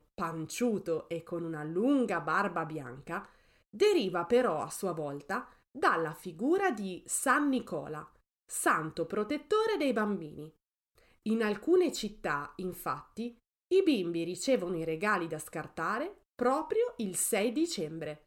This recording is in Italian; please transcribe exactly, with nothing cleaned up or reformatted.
panciuto e con una lunga barba bianca, deriva però a sua volta dalla figura di San Nicola, santo protettore dei bambini. In alcune città, infatti, i bimbi ricevono i regali da scartare proprio il sei dicembre.